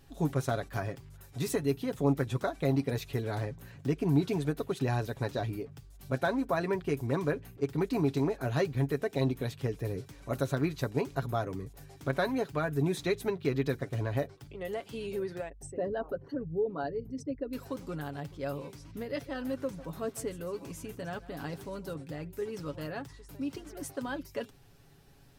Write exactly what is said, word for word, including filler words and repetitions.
खूब फंसा रखा है, जिसे देखिए फोन पर झुका कैंडी क्रश खेल रहा है, लेकिन मीटिंग्स में तो कुछ लिहाज रखना चाहिए। बरतानवी पार्लियामेंट के एक मेंबर एक कमेटी मीटिंग में अढ़ाई घंटे तक कैंडी क्रश खेलते रहे और तस्वीर छप गई अखबारों में। बरतानवी अखबार द न्यू स्टेट्समैन के एडिटर का कहना है, पहला पत्थर वो मारे जिसने कभी खुद गुनाह ना किया हो। मेरे ख्याल में तो बहुत से लोग इसी तरह अपने आईफोन्स और ब्लैकबेरीज वगैरह मीटिंग्स में इस्तेमाल कर